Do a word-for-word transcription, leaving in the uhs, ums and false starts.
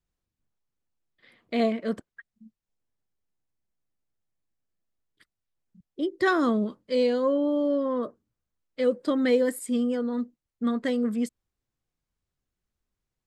É, eu então, eu eu tô meio assim, eu não, não tenho visto.